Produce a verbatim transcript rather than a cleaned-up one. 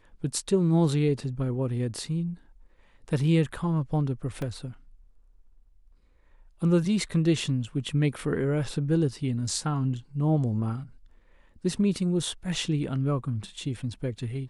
but still nauseated by what he had seen, that he had come upon the professor. Under these conditions, which make for irascibility in a sound, normal man, this meeting was specially unwelcome to Chief Inspector Heat.